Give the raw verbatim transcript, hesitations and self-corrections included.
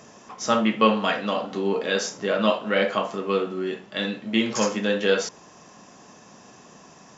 some people might not do as they are not very comfortable to do it, and being confident just